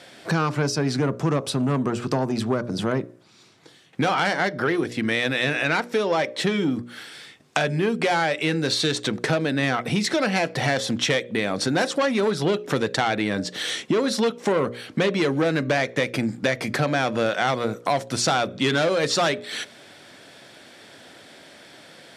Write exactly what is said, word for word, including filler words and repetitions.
confidence that he's going to put up some numbers with all these weapons, right? No, I, I agree with you, man. And, and I feel like, too, a new guy in the system coming out, he's going to have to have some check downs. And that's why you always look for the tight ends. You always look for maybe a running back that can that can come out of the out of off the side. You know, it's like